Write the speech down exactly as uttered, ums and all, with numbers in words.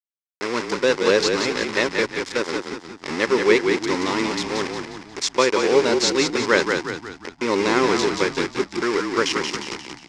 I went to bed last night at half after seven, and never wake until nine this morning. In spite of all that sleep and rest, I feel now as if I've been put through a pressure.